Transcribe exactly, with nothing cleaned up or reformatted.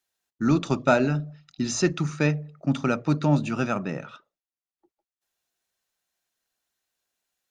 L'autre pâle, il s'étouffait contre la potence du réverbère.